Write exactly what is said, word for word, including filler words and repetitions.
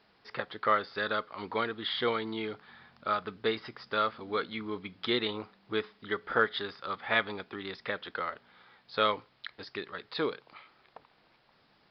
capture card setup. I'm going to be showing you uh, the basic stuff of what you will be getting with your purchase of having a three D S capture card. So let's get right to it.